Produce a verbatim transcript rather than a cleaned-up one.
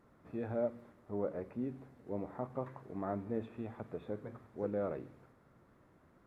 فيها هو أكيد ومحقق وما عندناش فيه حتى شك ولا ريب.